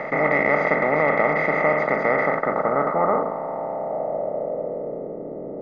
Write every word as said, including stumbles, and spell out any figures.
wo die erste Donaudampfschifffahrtsgesellschaft gegründet wurde?